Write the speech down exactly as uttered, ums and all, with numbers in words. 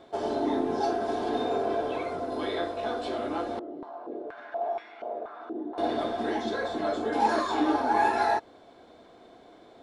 We have captured an up. The princess has been rescued.